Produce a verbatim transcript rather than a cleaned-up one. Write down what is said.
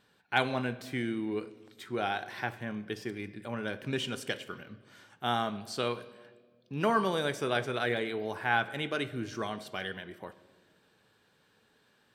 I wanted to to uh, have him basically, I wanted to commission a sketch from him. Um, so normally, like I said, like I said, I, I will have anybody who's drawn Spider-Man before.